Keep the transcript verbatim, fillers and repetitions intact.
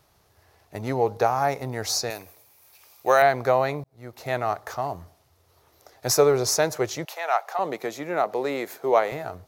and you will die in your sin. Where I am going, you cannot come. And so there's a sense which you cannot come because you do not believe who I am.